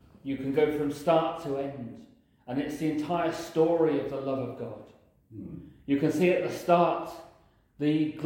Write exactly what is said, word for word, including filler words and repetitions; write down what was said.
You can go from start to end, and it's the entire story of the love of God. Mm. You can see at the start the